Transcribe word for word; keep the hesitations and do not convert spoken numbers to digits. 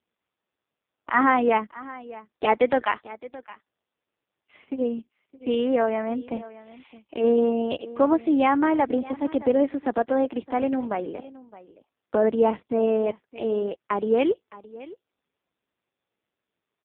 Ajá, ya. Ajá, ya. Ya te toca. Ya te toca. Sí, sí, obviamente. Sí, obviamente. Eh, ¿Cómo se llama la princesa que pierde sus zapatos de cristal en un baile? Podría ser eh, Ariel. Ariel.